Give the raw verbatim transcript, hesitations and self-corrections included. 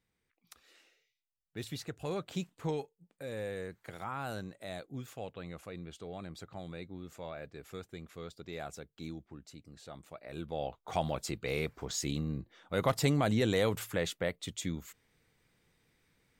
Hvis vi skal prøve at kigge på øh, graden af udfordringer for investorerne, så kommer man ikke ud for, at uh, first thing first, og det er altså geopolitikken, som for alvor kommer tilbage på scenen. Og jeg kan godt tænke mig lige at lave et flashback til tyve